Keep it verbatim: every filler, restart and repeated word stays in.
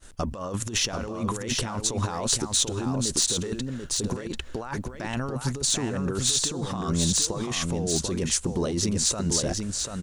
Above the shadowy gray council house that stood in the midst of it, the great black banner of the surrender still hung in sluggish folds against the blazing sunset.